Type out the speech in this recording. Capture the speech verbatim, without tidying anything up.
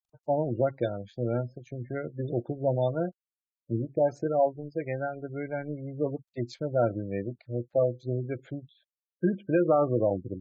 Bana uzak gelmişti. Nedense çünkü biz okul zamanı müzik dersleri aldığımızda genelde böyle hani yüz alıp geçme derdindeydik. Hatta bize flüt, flüt bile zar zor aldırıldı.